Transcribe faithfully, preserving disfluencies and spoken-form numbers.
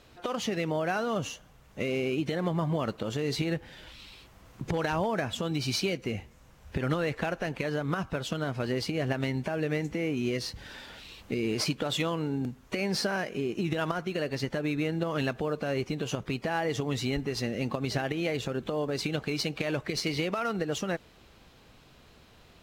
catorce demorados eh, y tenemos más muertos, es decir, por ahora son diecisiete, pero no descartan que haya más personas fallecidas, lamentablemente, y es eh, situación tensa eh, y dramática la que se está viviendo en la puerta de distintos hospitales. Hubo incidentes en, en comisaría y sobre todo vecinos que dicen que a los que se llevaron de la zona